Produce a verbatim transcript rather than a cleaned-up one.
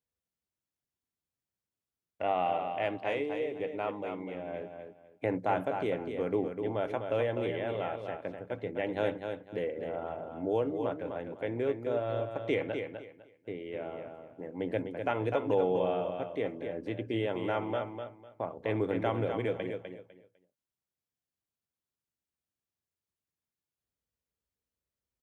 Ờ, em thấy Việt Nam mình ờ, hiện tại phát triển vừa đủ, nhưng mà sắp tới em nghĩ á là sẽ cần phải phát triển nhanh hơn để ờ, muốn mà trở thành một cái nước ờ, phát triển á, thì ờ, mình cần phải tăng cái tốc độ ờ, phát triển ờ, giê đê pê hàng năm á, khoảng trên mười phần trăm nữa mới được anh ạ.